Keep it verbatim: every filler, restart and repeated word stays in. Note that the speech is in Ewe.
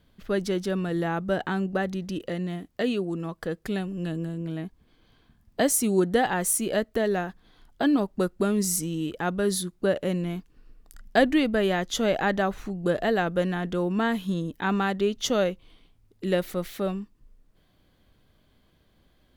ƒe dzedzeme le abe aŋgbaɖiɖi ene eye wònɔ keklẽm ŋeŋeŋle. Esi wòde asi ete la, enɔ kpekpem zĩi abe zukpe ene. Eɖoe be yeatsɔe aɖaƒu gbe elabena ɖewomahĩ ame aɖee tsɔe le fefem.